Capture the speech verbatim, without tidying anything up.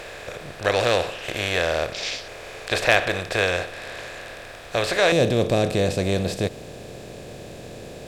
Rebel Hill. He uh, just happened to, I was like, oh yeah, do a podcast. I gave him the stick.